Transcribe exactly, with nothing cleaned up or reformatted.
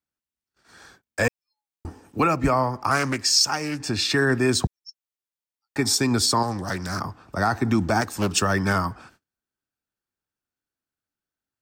Hey, what up, y'all? I am excited to share this. I could sing a song right now. Like, I could do backflips right now.